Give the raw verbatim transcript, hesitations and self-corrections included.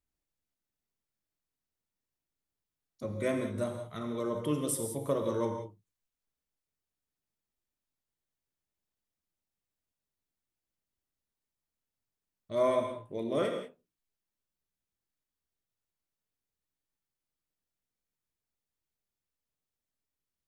طب جامد ده، انا مجربتوش بس بفكر اجربه. اه والله.